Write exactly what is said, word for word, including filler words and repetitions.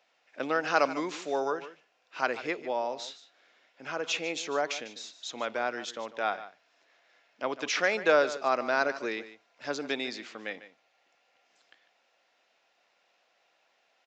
and learn how to move forward, how to hit walls, and how to change directions so my batteries don't die. Now, what the train does automatically hasn't been easy for me.